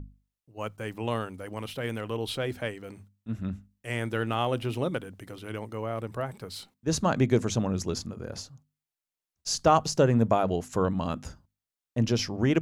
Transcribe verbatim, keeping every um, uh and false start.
what they've learned. They want to stay in their little safe haven, mm-hmm. and their knowledge is limited because they don't go out and practice. This might be good for someone who's listened to this. Stop studying the Bible for a month and just read a